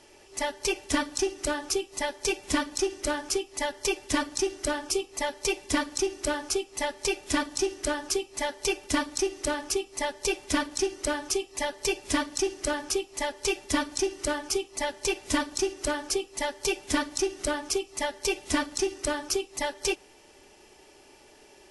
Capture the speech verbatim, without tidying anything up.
Tock tick tock tick tock tick tock tick tock tick tock tick tock tick tock tick tock tick tock tick tock tick tock tick tock tick tock tick tock tick tock tick tock tick tock tick tock tick tock tick tock tick tock tick tock tick tock tick tock tick tock tick tock tick tock tick tock tick tock tick tock tick tock tick tock tick tock tick tock tick tock tick tock tick tock tick